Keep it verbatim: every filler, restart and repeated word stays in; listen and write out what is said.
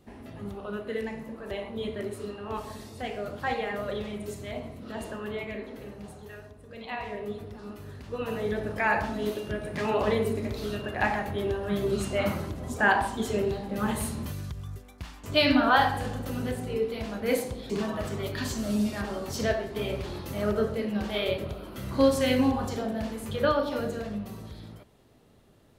あの踊ってるなんかとこで見えたりするのも最後ファイヤーをイメージしてラスト盛り上がる曲なんですけど、そこに合うようにあのゴムの色とかこういうところとかもオレンジとか黄色とか赤っていうのをメインにしてした衣装になってます。テーマはずっと友達というテーマです。自分たちで歌詞の意味などを調べて踊ってるので、構成ももちろんなんですけど表情にも